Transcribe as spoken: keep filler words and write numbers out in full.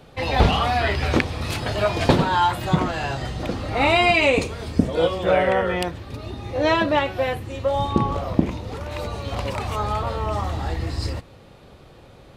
Hey! Hello there, man. Hello, back, Festival.